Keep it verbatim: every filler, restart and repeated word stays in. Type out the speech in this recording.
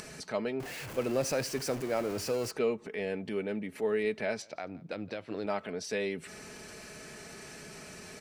is coming, but unless I stick something on an oscilloscope and do an M D Fourier test, I'm, I'm definitely not going to save